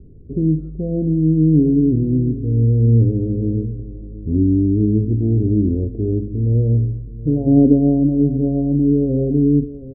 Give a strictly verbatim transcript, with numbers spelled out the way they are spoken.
Istenünket, és boruljatok le, lábának zsámolja előtt,